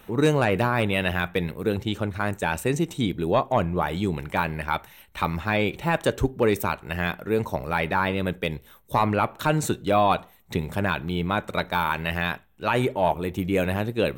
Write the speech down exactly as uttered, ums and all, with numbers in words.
เรื่องรายได้เนี่ยนะฮะเป็นเรื่องที่ค่อนข้างจะเซนซิทีฟหรือว่าอ่อนไหวอยู่เหมือนกันนะครับทำให้แทบจะทุกบริษัทนะฮะเรื่องของรายได้เนี่ยมันเป็นความลับขั้นสุดยอดถึงขนาดมีมาตรการนะฮะไล่ออกเลยทีเดียวนะฮะถ้าเกิด